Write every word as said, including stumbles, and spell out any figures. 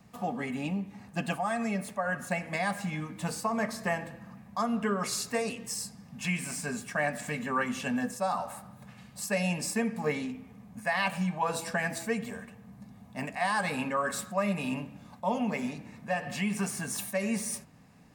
Gospel reading, the divinely inspired Saint Matthew, to some extent, understates Jesus' transfiguration itself, saying simply that he was transfigured, and adding or explaining only that Jesus' face